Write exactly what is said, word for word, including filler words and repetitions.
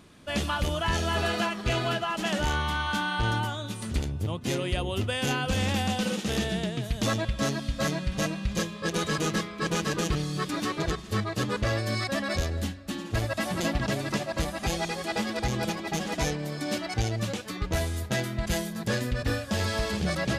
De madurar, la verdad que buena me das. No quiero ya volver a verte.